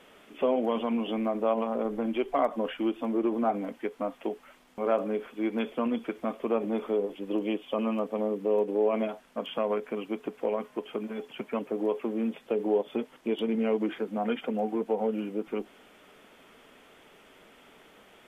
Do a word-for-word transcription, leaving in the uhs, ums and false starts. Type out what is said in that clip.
co uważam, że nadal będzie padł. No, siły są wyrównane. piętnastu radnych z jednej strony, piętnastu radnych z drugiej strony, natomiast do odwołania marszałek Elżbiety Polak potrzebne jest trzy piąte głosów, więc te głosy, jeżeli miałyby się znaleźć, to mogły pochodzić